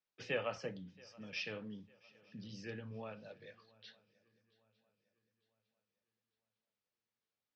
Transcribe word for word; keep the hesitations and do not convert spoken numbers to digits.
Faire à sa guise, ma chère mie, disait le moine à Berthe.